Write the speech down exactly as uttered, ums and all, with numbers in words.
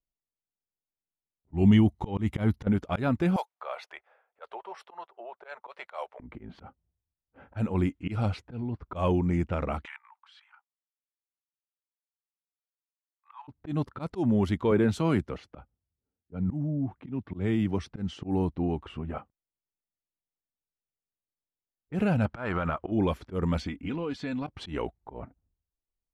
Lumiukko oli käyttänyt ajan tehokkaasti ja tutustunut uuteen kotikaupunkiinsa. Hän oli ihastellut kauniita rakennuksia. Nauttinut katumuusikoiden soitosta ja nuuhkinut leivosten sulotuoksuja. Eräänä päivänä Olaf törmäsi iloiseen lapsijoukkoon.